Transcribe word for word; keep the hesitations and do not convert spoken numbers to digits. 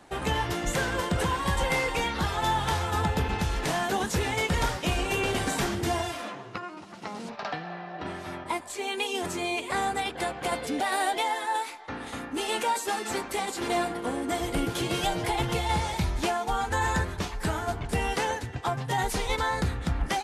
아침이 오지 않을 것 같은 밤이야. 네가 손짓해주면 오늘을 기억할게. 영원한 것들은 없다지만